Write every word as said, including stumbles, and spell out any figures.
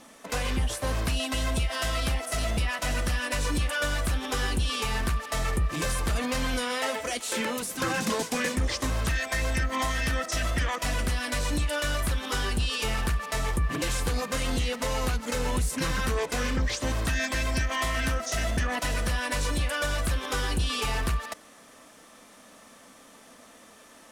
Поймешь, что ты меня, я тебя, тогда начнется магия. Я вспоминаю про чувства. Когда поймешь, что ты меня, я тебя, тогда начнется магия. Мне чтобы не было грустно. Когда поймешь, что ты меня, я тебя, тогда начнется магия.